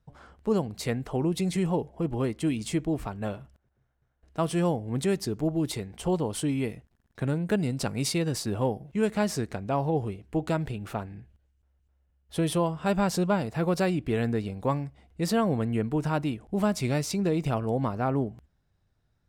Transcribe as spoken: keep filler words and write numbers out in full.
不懂钱投入进去后会不会就一去不返了。到最后我们就会止步不前，蹉跎岁月，可能更年长一些的时候又会开始感到后悔，不甘平凡。所以说害怕失败，太过在意别人的眼光，也是让我们远步踏地，无法启开新的一条罗马大陆。